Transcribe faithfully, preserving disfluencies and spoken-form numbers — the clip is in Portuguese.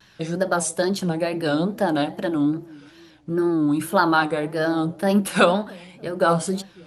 Ajuda bastante na garganta, né? Pra não, não inflamar a garganta. Então, eu gosto de